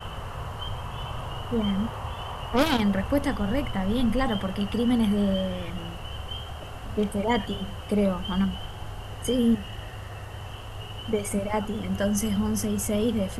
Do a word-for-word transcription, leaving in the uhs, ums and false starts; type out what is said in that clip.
Bien. Bien, respuesta correcta, bien, claro, porque crímenes de, de Cerati, creo, ¿o no? Sí, de Cerati, entonces once y seis de